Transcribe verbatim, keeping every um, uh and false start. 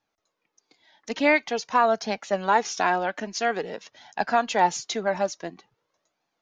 The character's politics and lifestyle are conservative, a contrast to her husband.